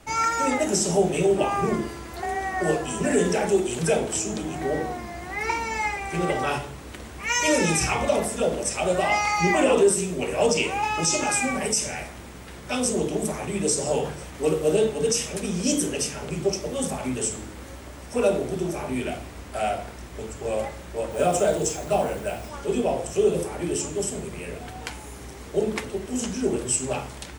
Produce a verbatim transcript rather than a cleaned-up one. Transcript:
因为那个时候没有网络，我赢人家就赢在我输给你多，听得懂吗？因为你查不到资料，我查得到；你不了解的事情，我了解。我先把书买起来。当时我读法律的时候，我的我的我的墙壁一整个墙壁都全部都是法律的书。后来我不读法律了，呃，我我我我要出来做传道人的，我就把所有的法律的书都送给别人。我都都是日文书啊，